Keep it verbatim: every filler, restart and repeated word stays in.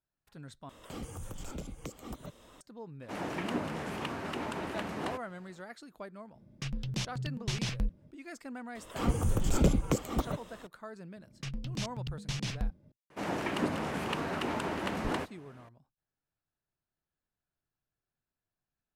often respond to myth. In fact, all of our memories are actually quite normal. Josh didn't believe it, but you guys can memorize thousands of a shuffle deck of cards in minutes. No normal person can do that. If you were normal.